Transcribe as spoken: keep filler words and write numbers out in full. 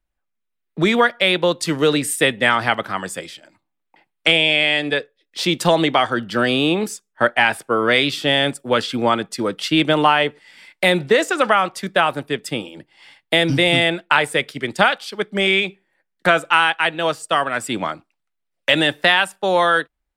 we were able to really sit down, have a conversation. And she told me about her dreams, her aspirations, what she wanted to achieve in life. And this is around two thousand fifteen. And then I said, keep in touch with me, because I, I know a star when I see one. And then fast forward